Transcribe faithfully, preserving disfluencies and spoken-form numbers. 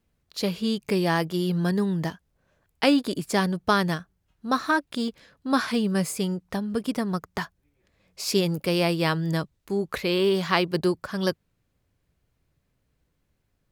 ꯆꯍꯤ ꯀꯌꯥꯒꯤ ꯃꯅꯨꯡꯗ ꯑꯩꯒꯤ ꯏꯆꯥꯅꯨꯄꯥꯅ ꯃꯍꯥꯛꯀꯤ ꯃꯍꯩ ꯃꯁꯤꯡ ꯇꯝꯕꯒꯤꯗꯃꯛꯇ ꯁꯦꯟ ꯀꯌꯥ ꯌꯥꯝꯅ ꯄꯨꯈ꯭ꯔꯦ ꯍꯥꯏꯕꯗꯨ ꯈꯪꯂꯛꯄꯗ